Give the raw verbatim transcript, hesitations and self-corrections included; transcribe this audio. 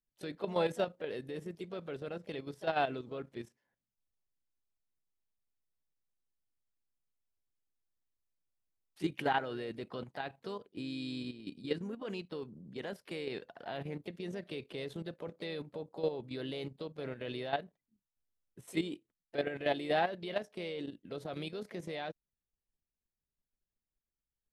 Soy como esa, pe- de ese tipo de personas que le gusta los golpes. Sí, claro, de, de contacto y, y es muy bonito. Vieras que la gente piensa que, que es un deporte un poco violento, pero en realidad, sí, pero en realidad vieras que el- los amigos que se hacen